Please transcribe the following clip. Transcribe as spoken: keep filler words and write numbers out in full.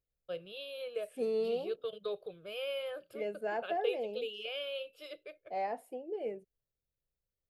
planilha, Sim, digita um documento, atende exatamente. cliente. É assim mesmo.